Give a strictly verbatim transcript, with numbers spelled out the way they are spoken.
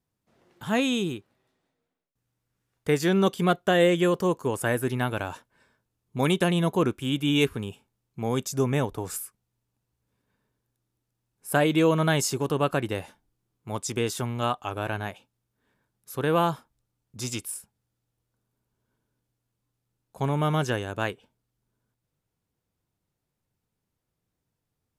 はい。手順の決まった営業トークをさえずりながら、モニタに残る ピーディーエフ にもう一度目を通す。裁量のない仕事ばかりでモチベーションが上がらない。それは事実。このままじゃやばい。